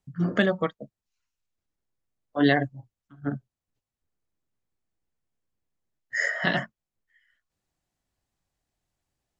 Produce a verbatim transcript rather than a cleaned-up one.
Ujú, pelo corto o largo. Ajá.